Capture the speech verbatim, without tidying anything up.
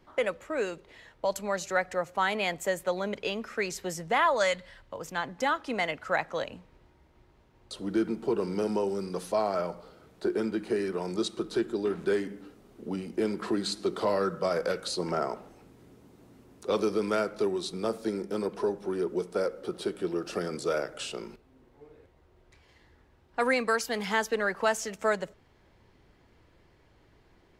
been approved. Baltimore's director of finance says the limit increase was valid, but was not documented correctly. We didn't put a memo in the file to indicate on this particular date we increased the card by X amount. Other than that, there was nothing inappropriate with that particular transaction. A reimbursement has been requested for the